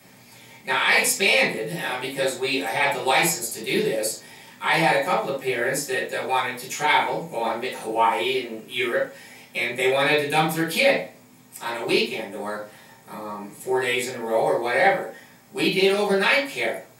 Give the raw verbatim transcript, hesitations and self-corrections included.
Now, I expanded uh, because we had the license to do this. I had a couple of parents that uh, wanted to travel, go on Hawaii and Europe, and they wanted to dump their kid on a weekend or um, four days in a row or whatever. We did overnight care.